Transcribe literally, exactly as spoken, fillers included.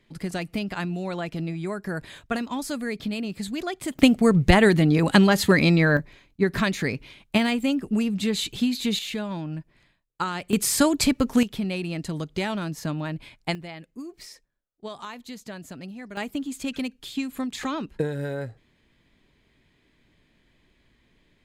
because I think I'm more like a New Yorker, but I'm also very Canadian because we like to think we're better than you unless we're in your your country. And I think we've just he's just shown uh, it's so typically Canadian to look down on someone and then, oops, well, I've just done something here. But I think he's taken a cue from Trump. Uh-huh.